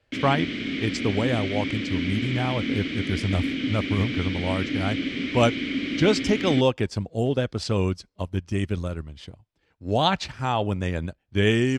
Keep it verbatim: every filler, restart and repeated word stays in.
Stripe. It's the way I walk into a meeting now, if, if, if there's enough enough room, because I'm a large guy. But just take a look at some old episodes of the David Letterman Show. Watch how when they Dave